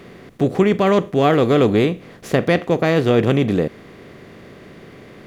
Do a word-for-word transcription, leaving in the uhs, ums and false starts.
পুখুৰী পাৰত পোৱাৰ লগে লগেই চেপেত ককায়ে জয়ধ্বনি দিলে।